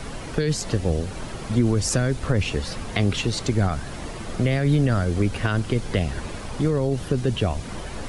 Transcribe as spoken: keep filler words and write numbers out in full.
First of all, you were so precious, anxious to go. Now you know we can't get down. You're all for the job.